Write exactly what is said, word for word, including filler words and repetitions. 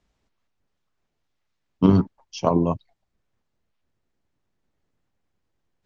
امم ان شاء الله.